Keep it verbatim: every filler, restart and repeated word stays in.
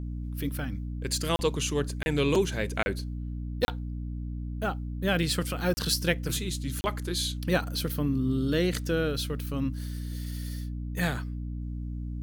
Vind ik fijn. Het straalt ook een soort eindeloosheid uit. Ja. Ja, ja die soort van uitgestrekte... Precies, die vlaktes. Ja, een soort van leegte, een soort van... Ja...